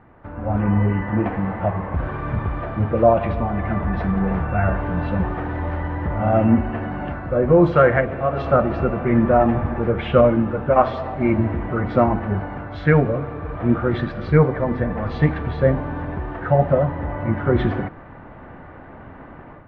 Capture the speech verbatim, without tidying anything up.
One in the Dominican Republic, with the largest mining companies in the world, Barrick and so on. Um, they've also had other studies that have been done that have shown the dust in, for example, silver increases the silver content by six percent, copper increases the